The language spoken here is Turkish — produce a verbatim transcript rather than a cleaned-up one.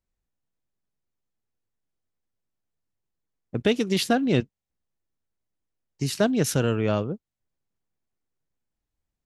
E peki dişler niye dişler niye sararıyor abi?